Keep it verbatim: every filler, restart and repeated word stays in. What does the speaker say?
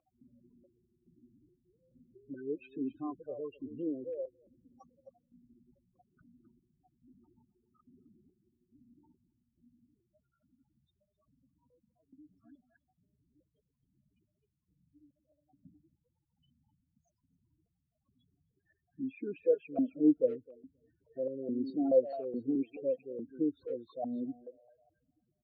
Now reach to the top of the horse's head. The sure steps around Rico, that are on the side, so here's cut the increase to the side.